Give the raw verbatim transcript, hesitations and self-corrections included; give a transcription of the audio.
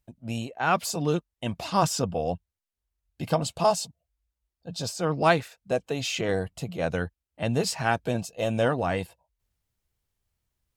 the absolute impossible becomes possible. It's just their life that they share together. And this happens in their life